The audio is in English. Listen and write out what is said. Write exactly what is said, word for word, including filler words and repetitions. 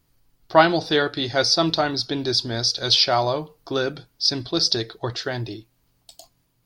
Primal therapy has sometimes been dismissed as shallow, glib, simplistic, or trendy.